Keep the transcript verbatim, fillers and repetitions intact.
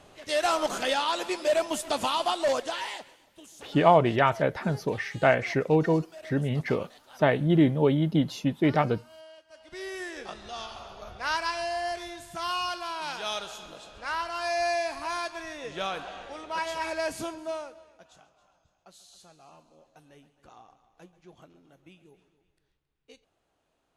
皮奥里亚在探索时代是欧洲殖民者在伊利诺伊地区最大的